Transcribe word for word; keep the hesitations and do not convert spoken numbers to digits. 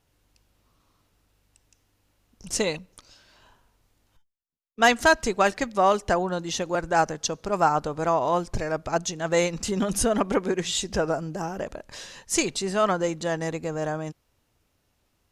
Sì. Ma infatti qualche volta uno dice guardate ci ho provato, però oltre la pagina venti non sono proprio riuscito ad andare. Sì, ci sono dei generi che veramente